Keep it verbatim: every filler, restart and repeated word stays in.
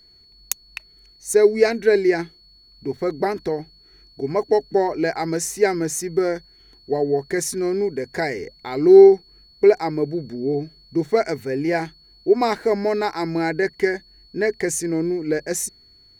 Se wuiadrelia, ɖoƒe gbãtɔ, gomekpɔkpɔ le ame sia ame si be wòawɔ kesinɔnu ɖekae alo kple ame bubuwo. Ɖoƒe evelia, womaxe mɔ na ame aɖeke ne kesinɔnu le esi.